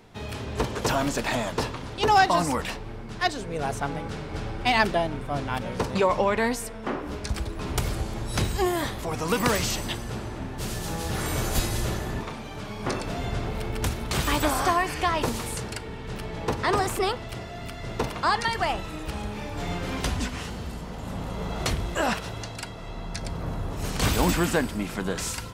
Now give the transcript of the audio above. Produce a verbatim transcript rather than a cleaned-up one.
The time is at hand. You know what? Just, Onward. I just realized something. And I'm done for not noticing. Your orders? For the liberation. By the stars' guidance. I'm listening. On my way. Don't resent me for this.